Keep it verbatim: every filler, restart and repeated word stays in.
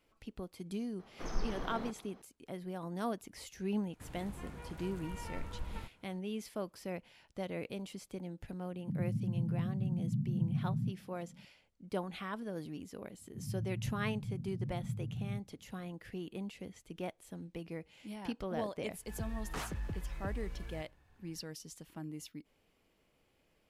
people to do, you know, obviously it's, as we all know, it's extremely expensive to do research. And these folks are that are interested in promoting earthing and grounding as being healthy for us don't have those resources. So they're trying to do the best they can to try and create interest to get some bigger yeah. people well, out there. It's, it's almost, it's, it's harder to get resources to fund these re-